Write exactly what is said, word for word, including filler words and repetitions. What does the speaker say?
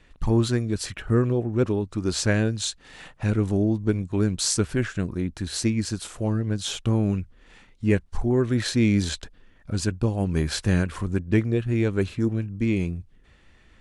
posing its eternal riddle to the sands, had of old been glimpsed sufficiently to seize its form and stone, yet poorly seized, as a doll may stand for the dignity of a human being.